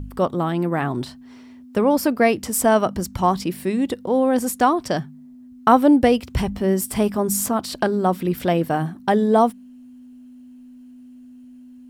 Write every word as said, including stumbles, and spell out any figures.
got lying around. They're also great to serve up as party food or as a starter. Oven-baked peppers take on such a lovely flavour. I love